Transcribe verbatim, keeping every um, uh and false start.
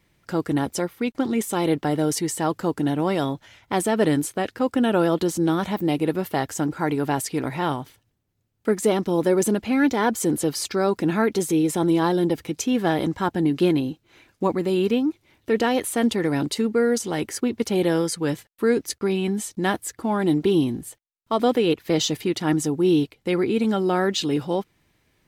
Coconuts are frequently cited by those who sell coconut oil as evidence that coconut oil does not have negative effects on cardiovascular health. For example, there was an apparent absence of stroke and heart disease on the island of Kativa in Papua New Guinea. What were they eating? Their diet centered around tubers like sweet potatoes with fruits, greens, nuts, corn, and beans. Although they ate fish a few times a week, they were eating a largely whole